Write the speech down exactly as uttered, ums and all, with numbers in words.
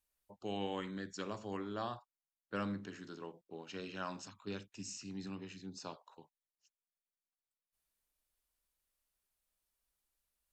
un po' in mezzo alla folla, però mi è piaciuto troppo, cioè c'era un sacco di artisti, mi sono piaciuti un sacco.